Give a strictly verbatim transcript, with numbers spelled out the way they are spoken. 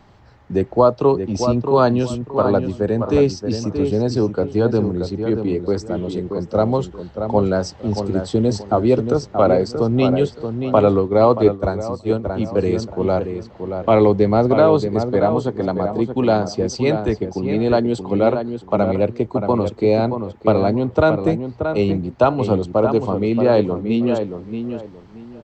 de cuatro y cinco años para las diferentes instituciones educativas del municipio de Piedecuesta. Nos encontramos con las inscripciones abiertas para estos niños para los grados de transición y preescolar. Para los demás grados esperamos a que la matrícula se asiente, que culmine el año escolar para mirar qué cupo nos quedan para el año entrante e invitamos a los padres de familia y los niños